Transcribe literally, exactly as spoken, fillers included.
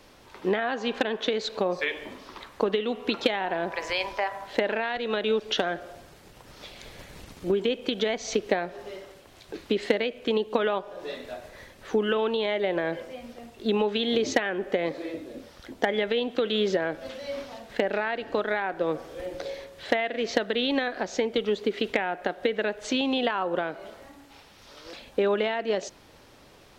Nasi Francesco. Sì. Codeluppi Chiara. Presente. Ferrari Mariuccia. Guidetti Jessica. Pifferetti Niccolò. Presente. Fulloni Elena. Presente. Imovilli Sante. Presente. Tagliavento Lisa. Presente. Ferrari Corrado. Presente. Ferri Sabrina, assente giustificata. Pedrazzini Laura. Eolearia